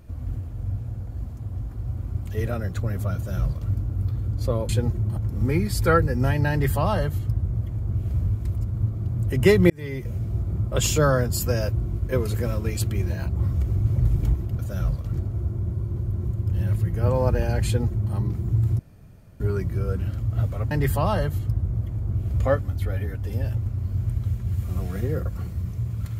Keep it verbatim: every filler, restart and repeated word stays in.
eight hundred twenty-five thousand. So me starting at nine ninety-five, it gave me the assurance that it was going to at least be that, a thousand. And if we got a lot of action, I'm really good. Uh, but ninety-five apartments right here at the end, over here.